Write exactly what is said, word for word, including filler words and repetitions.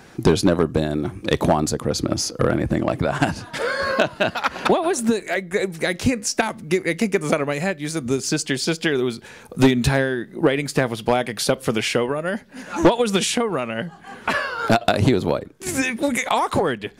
there's never been a Kwanzaa Christmas or anything like that. What was the? I, I can't stop. Get, I can't get this out of my head. You said the sister sister. There was the entire writing staff was black except for the showrunner. What was the showrunner? Uh, uh, he was white. Awkward.